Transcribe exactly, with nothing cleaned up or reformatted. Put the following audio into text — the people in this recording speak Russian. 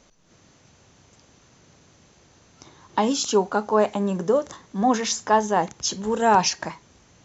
а еще какой анекдот можешь сказать чебурашка